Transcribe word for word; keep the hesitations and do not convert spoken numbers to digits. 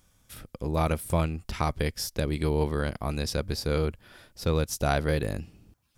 a lot of fun topics that we go over on this episode. So let's dive right in.